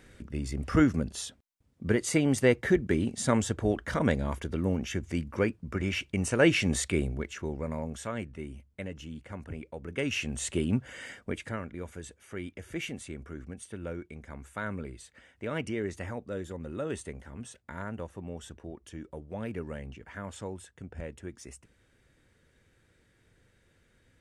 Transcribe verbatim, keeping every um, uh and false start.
these improvements. But it seems there could be some support coming after the launch of the Great British Insulation Scheme, which will run alongside the Energy Company Obligation Scheme, which currently offers free efficiency improvements to low-income families. The idea is to help those on the lowest incomes and offer more support to a wider range of households compared to existing.